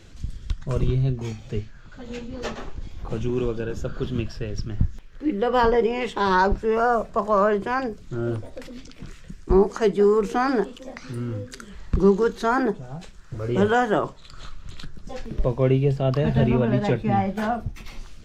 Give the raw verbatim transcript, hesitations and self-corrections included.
और ये है गोफ्ते, खजूर वगैरह सब कुछ मिक्स है इसमें। पिल्ले साग पकौड़े सन, खजूर सन, घुघुत सन, बढ़िया। पकौड़ी के साथ है हरी वाली चटनी।